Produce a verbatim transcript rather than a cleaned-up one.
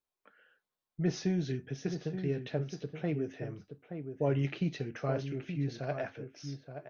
Misuzu persistently attempts to play with him, while Yukito tries to refuse her efforts.